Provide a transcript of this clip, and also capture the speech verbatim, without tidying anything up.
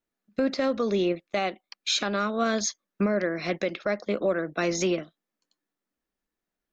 Bhutto believed that Shahnawaz's murder had been directly ordered by Zia.